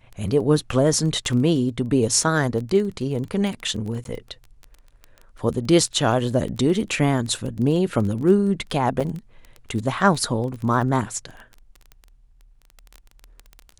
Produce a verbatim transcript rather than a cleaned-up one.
and it was pleasant to me to be assigned a duty in connection with it. For the discharge of that duty transferred me from the rude cabin to the household of my master.